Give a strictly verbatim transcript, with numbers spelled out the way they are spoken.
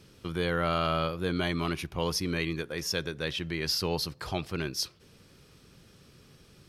of their uh, their main monetary policy meeting that they said that they should be a source of confidence.